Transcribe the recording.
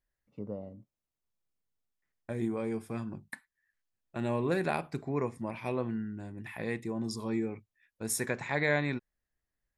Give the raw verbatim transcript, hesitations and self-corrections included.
كده يعني. ايوه ايوه فاهمك. انا والله لعبت كورة في مرحلة من من حياتي وانا صغير، بس كانت حاجة يعني